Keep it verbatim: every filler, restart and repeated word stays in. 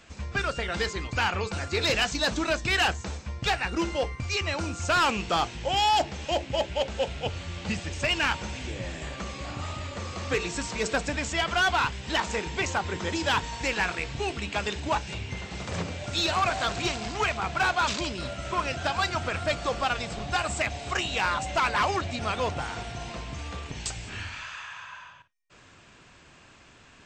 Pero se agradecen los tarros, las hieleras y las churrasqueras. Cada grupo tiene un Santa. ¡Oh! ¡Oh, oh, oh, oh! Dice cena. ¡Felices fiestas te desea Brava! La cerveza preferida de la República del Cuate. Y ahora también nueva Brava Mini, con el tamaño perfecto para disfrutarse fría hasta la última gota.